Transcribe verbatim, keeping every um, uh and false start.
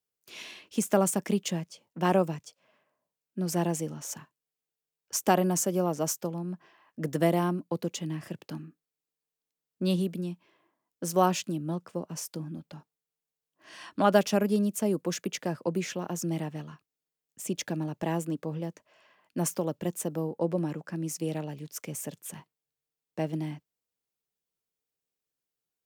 Chystala sa kričať, varovať, no zarazila sa. Starena sedela za stolom, k dverám otočená chrbtom. Nehybne, zvláštne mlkvo a stuhnuto. Mladá čarodejnica ju po špičkách obišla a zmeravela. Sička mala prázdny pohľad, na stole pred sebou oboma rukami zvierala ľudské srdce. Pevné,